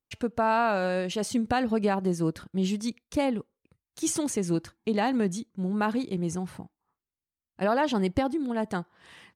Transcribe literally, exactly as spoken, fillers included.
je peux pas, euh, j'assume pas le regard des autres. Mais je lui dis, quel, qui sont ces autres? Et là, elle me dit, mon mari et mes enfants. Alors là, j'en ai perdu mon latin.